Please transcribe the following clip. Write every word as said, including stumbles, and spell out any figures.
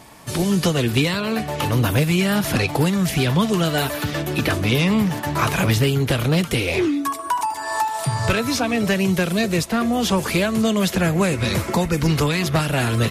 Punto del dial, en onda media, frecuencia modulada y también a través de internet. Precisamente en internet estamos hojeando nuestra web, cope punto es barra Almería.